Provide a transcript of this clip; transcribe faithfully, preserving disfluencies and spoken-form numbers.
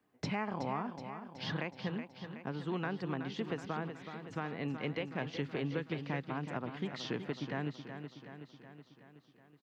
Terror, Schrecken, also so nannte man die Schiffe. Es waren, es waren Entdeckerschiffe, in Wirklichkeit waren es aber Kriegsschiffe, die dann